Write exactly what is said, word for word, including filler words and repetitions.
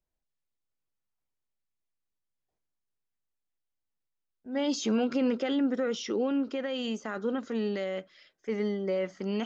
ماشي، ممكن نكلم بتوع الشؤون كده يساعدونا في ال في ال في ان